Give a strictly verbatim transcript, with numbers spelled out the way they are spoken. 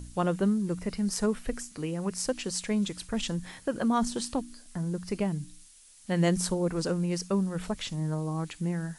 One of them looked at him so fixedly and with such a strange expression that the master stopped and looked again, and then saw it was only his own reflection in a large mirror.